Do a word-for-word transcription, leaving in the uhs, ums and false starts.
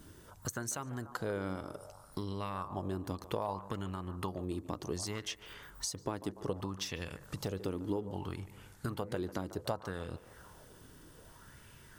Asta înseamnă că la momentul actual, până în anul două mii patruzeci, se poate produce pe teritoriul globului, în totalitate, toate